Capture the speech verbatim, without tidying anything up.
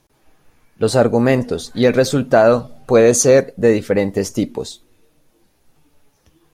Los argumentos y el resultado puede ser de diferentes tipos.